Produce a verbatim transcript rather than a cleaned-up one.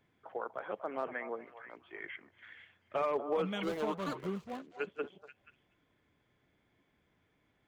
Corp. I hope I'm not mangling the pronunciation. Uh, was doing a recruitment. This is